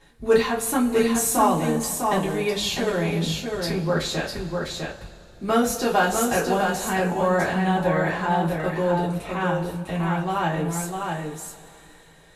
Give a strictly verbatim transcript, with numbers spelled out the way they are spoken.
would have something would have solid, solid and reassuring, and reassuring to worship. To worship. Most of us Most at one us time at or another have a golden calf in our lives.